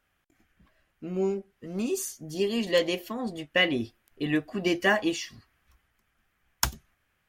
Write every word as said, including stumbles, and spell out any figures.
Mounis dirige la défense du palais et le coup d'État échoue.